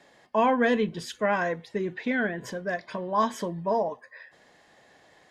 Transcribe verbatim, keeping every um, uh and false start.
already described the appearance of that colossal bulk.